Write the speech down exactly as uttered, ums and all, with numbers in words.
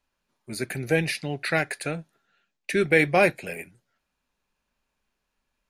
was a conventional tractor, two-bay biplane.